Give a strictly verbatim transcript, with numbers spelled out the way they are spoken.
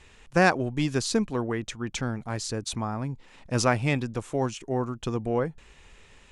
"That will be the simpler way to return," I said, smiling, as I handed the forged order to the boy.